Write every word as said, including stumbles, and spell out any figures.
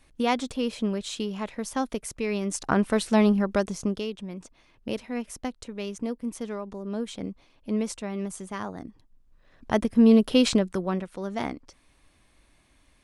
The agitation which she had herself experienced on first learning her brother's engagement made her expect to raise no considerable emotion in Mister and Missus Allen by the communication of the wonderful event.